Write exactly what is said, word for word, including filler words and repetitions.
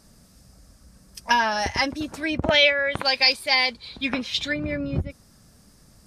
uh, M P three players, like I said. You can stream your music